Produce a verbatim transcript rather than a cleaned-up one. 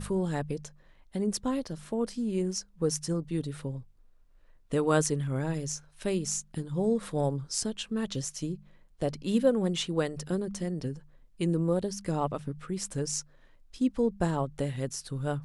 full habit, and in spite of forty years was still beautiful. There was in her eyes, face, and whole form such majesty that even when she went unattended, in the modest garb of a priestess, people bowed their heads to her.